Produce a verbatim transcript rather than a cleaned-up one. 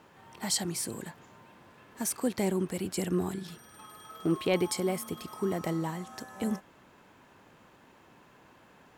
Lasciami sola. Ascolta e rompere i germogli. Un piede celeste ti culla dall'alto e un